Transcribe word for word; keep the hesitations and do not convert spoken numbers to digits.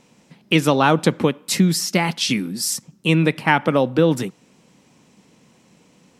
is allowed to put two statues in the Capitol building.